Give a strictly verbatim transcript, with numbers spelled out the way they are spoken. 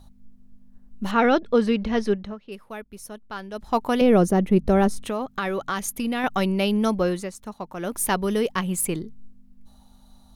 ভাৰত অযোধ্যা যুদ্ধ শেষ হোৱাৰ পিছত পাণ্ডৱসকলে ৰজা ধৃতৰাষ্ট্ৰ আৰু আষ্টিনাৰ অন্যান্য বয়োজ্যেষ্ঠসকলক চাবলৈ আহিছিল।